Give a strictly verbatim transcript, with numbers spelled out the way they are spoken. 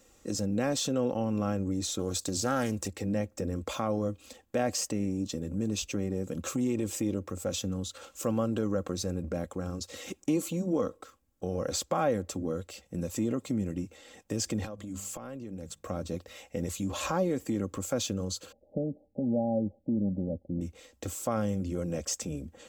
is a national online resource designed to connect and empower backstage and administrative and creative theater professionals from underrepresented backgrounds. If you work or aspire to work in the theater community, this can help you find your next project. And if you hire theater professionals, search the Rise Theater Directory to find your next team.